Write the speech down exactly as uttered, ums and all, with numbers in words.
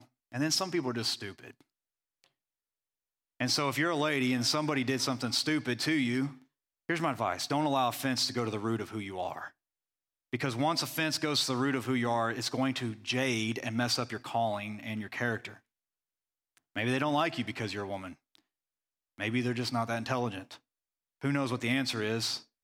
And then some people are just stupid. And so if you're a lady and somebody did something stupid to you, here's my advice. Don't allow offense to go to the root of who you are. Because once offense goes to the root of who you are, it's going to jade and mess up your calling and your character. Maybe they don't like you because you're a woman. Maybe they're just not that intelligent. Who knows what the answer is?